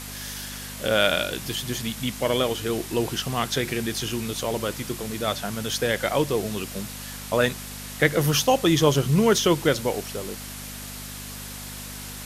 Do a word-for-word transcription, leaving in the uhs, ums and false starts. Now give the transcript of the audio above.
Uh, dus dus die, die parallel is heel logisch gemaakt. Zeker in dit seizoen dat ze allebei titelkandidaat zijn met een sterke auto onder de kont. Alleen, kijk, een Verstappen die zal zich nooit zo kwetsbaar opstellen.